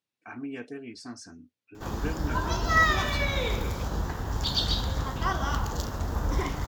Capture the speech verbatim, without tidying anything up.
Amillategi izan zen, laurehun metro kokatua zen.